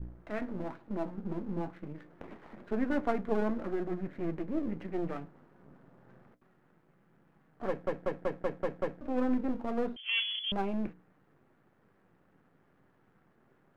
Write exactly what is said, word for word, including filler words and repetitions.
and mock, mock, mock series. So these are five programs available with C A T K which you can join. Alright, right, right, right, right, right, right. Program you can call us nine